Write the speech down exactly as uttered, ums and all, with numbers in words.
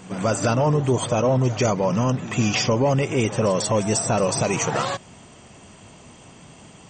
و زنان و دختران و جوانان پیشروان اعتراضهای سراسری شدند.